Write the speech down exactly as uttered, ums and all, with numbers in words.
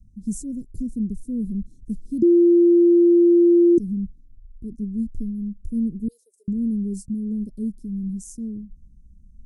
He saw that coffin before him, the hidden to him, but the weeping and poignant grief of the morning was no longer aching in his soul.